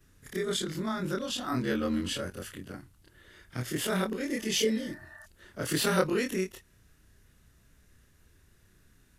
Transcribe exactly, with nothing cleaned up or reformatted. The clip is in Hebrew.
פרספקטיבה של זמן זה לא שאנגליה לא מימשה את תפקידה. התפיסה הבריטית היא שני. התפיסה הבריטית